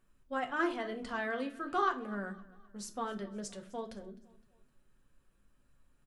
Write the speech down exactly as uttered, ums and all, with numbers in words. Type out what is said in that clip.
Why, I had entirely forgotten her, responded Mister Fulton.